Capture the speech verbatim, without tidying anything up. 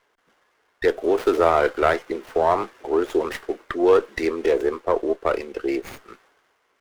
Der große Saal gleicht in Form, Größe und Struktur dem der Semperoper in Dresden.